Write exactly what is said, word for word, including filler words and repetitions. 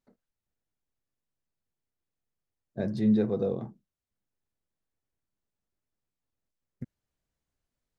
aggiunge Cordova.